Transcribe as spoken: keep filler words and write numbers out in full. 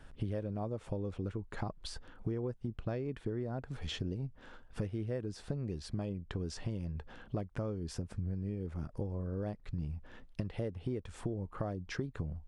He had another full of little cups, wherewith he played very artificially, for he had his fingers made to his hand, like those of Minerva or Arachne, and had heretofore cried treacle.